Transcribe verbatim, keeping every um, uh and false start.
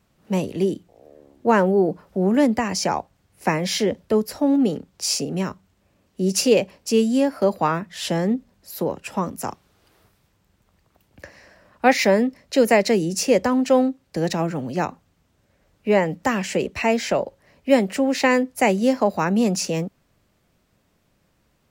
美丽。万物无论大小，凡事都聪明奇妙，一切皆耶和华神所创造。而神就在这一切当中得着荣耀。愿大水拍手，愿诸山在耶和华面前